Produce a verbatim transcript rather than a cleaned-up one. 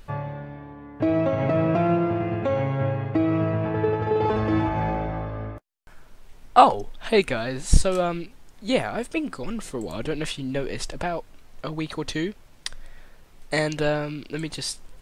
Oh, hey guys, so um, yeah, I've been gone for a while, I don't know if you noticed, about a week or two, and um, let me just